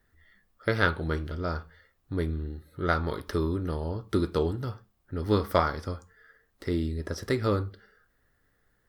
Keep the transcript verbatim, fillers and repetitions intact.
khách hàng của mình đó là mình làm mọi thứ nó từ tốn thôi, nó vừa phải thôi, thì người ta sẽ thích hơn.